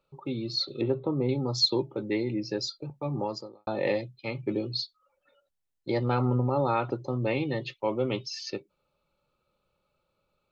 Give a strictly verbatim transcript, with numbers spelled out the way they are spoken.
Isso. Eu já tomei uma sopa deles, é super famosa lá, é Campbell's. E é na, numa lata também, né? Tipo, obviamente, se você